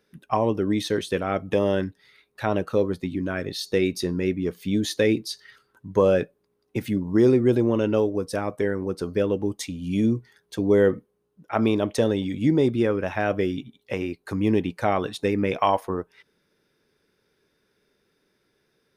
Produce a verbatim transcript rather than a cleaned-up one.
all of the research that I've done kind of covers the United States and maybe a few states. But if you really, really want to know what's out there and what's available to you, to where, I mean, I'm telling you, you may be able to have a, a community college. They may offer